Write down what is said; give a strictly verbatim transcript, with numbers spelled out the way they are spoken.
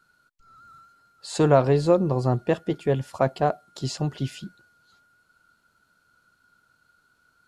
Cela résonne dans un perpétuel fracas qui s'amplifie.